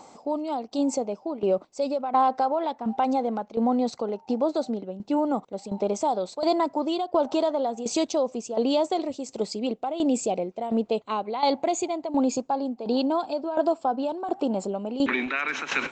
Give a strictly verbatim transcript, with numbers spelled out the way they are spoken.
junio al quince de julio se llevará a cabo la campaña de matrimonios colectivos dos mil veintiuno. Los interesados pueden acudir a cualquiera de las dieciocho oficialías del registro civil para iniciar el trámite. Habla el presidente municipal interino Eduardo Fabián Martínez Lomelí. Brindar esa certeza